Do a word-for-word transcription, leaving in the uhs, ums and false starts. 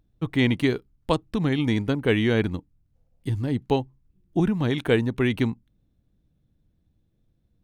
ഒക്കെ എനിക്ക് പത്ത് മൈൽ നീന്താൻ കഴിയുമായിരുന്നു, എന്നാ ഇപ്പോ ഒരു മൈൽ കഴിഞ്ഞപ്പഴേക്കും